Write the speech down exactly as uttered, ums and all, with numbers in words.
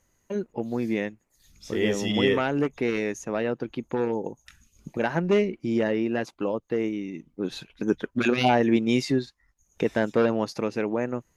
o muy bien. Sí, Porque o sí, muy eh, mal de que se vaya a otro equipo grande y ahí la explote y pues vuelva el Vinicius que tanto demostró ser bueno.